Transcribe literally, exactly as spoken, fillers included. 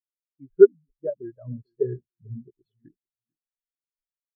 We couldn't gather down the stairs at the end of the street.